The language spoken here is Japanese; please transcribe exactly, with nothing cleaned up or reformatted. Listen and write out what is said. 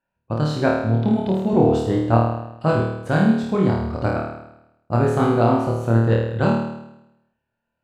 私がもともとフォローしていたある在日コリアンの方が、安倍さんが暗殺されてラ